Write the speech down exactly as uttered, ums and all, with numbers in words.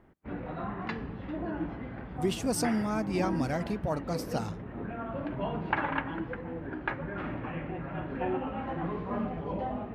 विश्वसंवाद या मराठी पॉडकास्टचा